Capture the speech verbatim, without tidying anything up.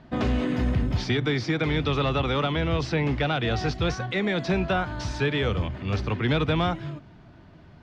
siete y siete minutos de la tarde, hora menos en Canarias. Esto es eme ochenta Serie Oro. Nuestro primer tema...